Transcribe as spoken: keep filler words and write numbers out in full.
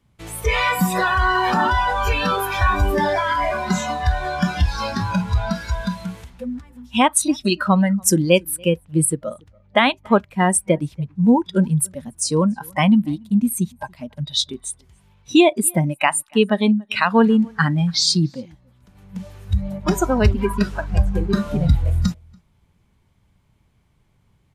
Herzlich willkommen zu Let's Get Visible, dein Podcast, der dich mit Mut und Inspiration auf deinem Weg in die Sichtbarkeit unterstützt. Hier ist deine Gastgeberin Caroline Anne Schiebel. Unsere heutige Sichtbarkeitsheldin kennen vielleicht.